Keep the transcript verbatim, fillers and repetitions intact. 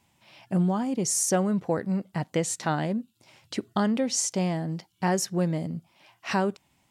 and why it is so important at this time to understand as women how